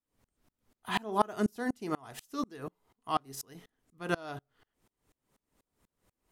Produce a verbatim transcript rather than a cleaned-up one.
I had a lot of uncertainty in my life. Still do, obviously. But, uh,